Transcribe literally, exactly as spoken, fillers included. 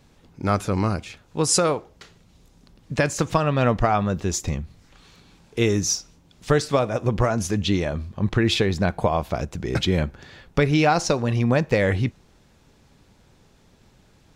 not so much. Well, so that's the fundamental problem with this team is, first of all, that LeBron's the G M. I'm pretty sure he's not qualified to be a G M. But he also, when he went there, he